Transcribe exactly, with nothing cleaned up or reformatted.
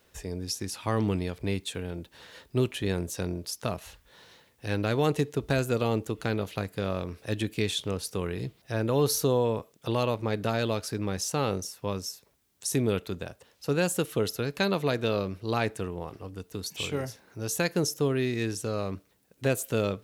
There's this harmony of nature and nutrients and stuff. And I wanted to pass that on to kind of like a educational story. And also a lot of my dialogues with my sons was similar to that. So that's the first story, kind of like the lighter one of the two stories. Sure. The second story is, uh, that's the